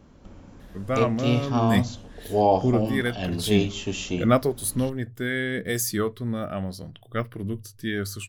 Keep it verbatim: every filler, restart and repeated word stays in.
Да, ама не. Поради ред причини. Едната от основните е ес и о-то на Amazon. Когато продуктът ти е всъщност